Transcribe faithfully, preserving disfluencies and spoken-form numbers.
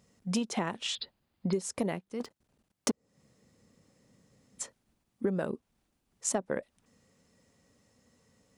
detached, disconnected, remote, separate.